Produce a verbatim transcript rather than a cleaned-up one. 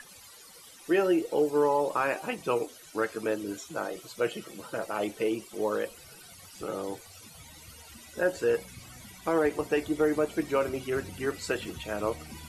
really, overall, I, I don't recommend this knife, especially for what I paid for it. So, that's it. Alright, well, thank you very much for joining me here at the Gear Obsession channel.